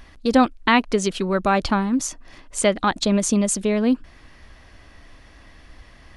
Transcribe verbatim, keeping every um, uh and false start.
"You don't act as if you were by times," said Aunt Jamesina severely.